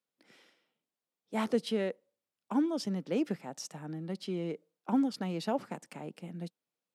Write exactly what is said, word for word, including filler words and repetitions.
ja, dat je anders in het leven gaat staan. En dat je anders naar jezelf gaat kijken. En dat